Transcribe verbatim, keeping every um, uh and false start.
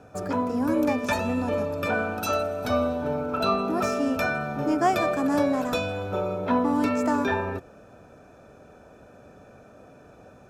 作って読んだりするのだとか。もし願いが叶うならもう一度